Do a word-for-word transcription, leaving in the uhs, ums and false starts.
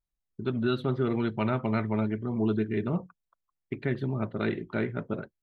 Itu dua belas masih orang boleh panah, panah, panah gitu mulai dek itu, ikai cuma hatarai, ikai hatarai.